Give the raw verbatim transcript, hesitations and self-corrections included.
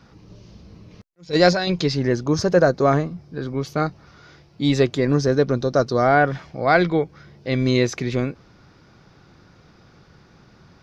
Ustedes ya saben que si les gusta este tatuaje, les gusta y se quieren ustedes de pronto tatuar o algo, en mi descripción